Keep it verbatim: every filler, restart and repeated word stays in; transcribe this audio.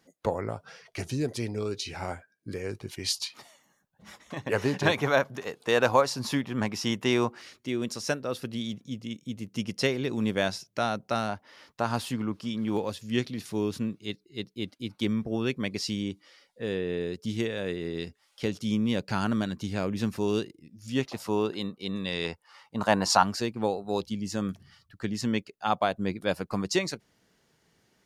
boller. Kan vide, om det er noget, de har lavet bevidst. Jeg ved det. Det, kan være, det er da højst sandsynligt, man kan sige. Det er jo, det er jo interessant også, fordi i, i, det, i det digitale univers, der, der, der har psykologien jo også virkelig fået sådan et, et, et, et gennembrud, ikke? Man kan sige, øh, de her øh, Cialdini og Kahneman, de har jo ligesom fået, virkelig fået en, en, øh, en renaissance, ikke? Hvor, hvor de ligesom, du kan ligesom ikke arbejde med i hvert fald konverterings